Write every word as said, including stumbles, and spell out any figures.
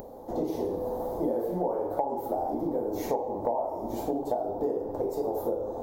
addition. You know, if you wanted a cauliflower, you didn't go to the shop and buy it, you just walked out of the bin and picked it off the